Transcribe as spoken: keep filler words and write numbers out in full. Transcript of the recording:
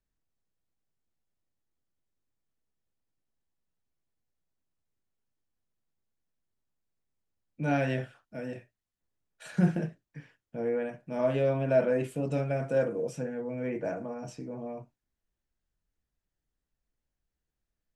Nada, ya, ah, ya. Muy buena. No, yo me la re disfruto en la pantalla rusa y me pongo a gritar, ¿no? Así como.